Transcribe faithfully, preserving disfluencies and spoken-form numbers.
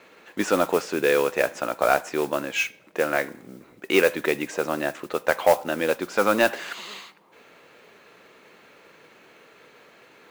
Viszonylag hosszú ideje ott játszanak a Lációban, és tényleg életük egyik szezonját futották, ha nem életük szezonját.